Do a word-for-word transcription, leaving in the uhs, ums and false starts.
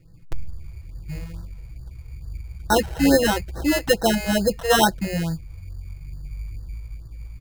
афина, что это там адекватная?